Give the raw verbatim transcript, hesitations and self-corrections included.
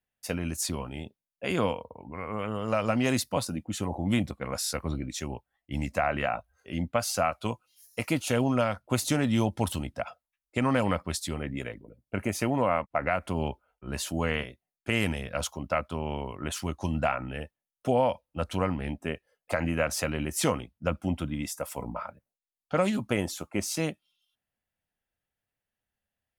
sia le elezioni, e io la, la mia risposta, di cui sono convinto che era la stessa cosa che dicevo in Italia in passato, è che c'è una questione di opportunità, che non è una questione di regole, perché se uno ha pagato le sue pene, ha scontato le sue condanne, può naturalmente candidarsi alle elezioni dal punto di vista formale. Però io penso che se